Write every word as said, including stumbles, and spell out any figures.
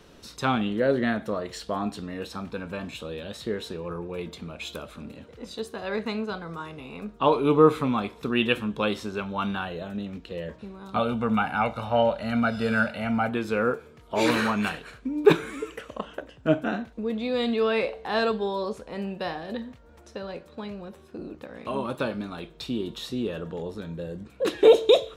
I'm telling you, you guys are gonna have to like sponsor me or something eventually. I seriously order way too much stuff from you. It's just that everything's under my name. I'll Uber from like three different places in one night. I don't even care. Wow. I'll Uber my alcohol and my dinner and my dessert all in one night. God. Would you enjoy edibles in bed? So like playing with food during. Oh, I thought you meant like T H C edibles in bed.